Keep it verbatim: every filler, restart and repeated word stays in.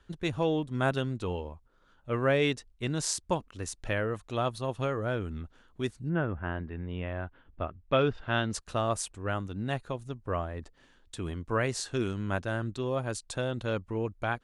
And behold Madame Dor, arrayed in a spotless pair of gloves of her own, with no hand in the air, but both hands clasped round the neck of the bride, to embrace whom Madame Dor has turned her broad back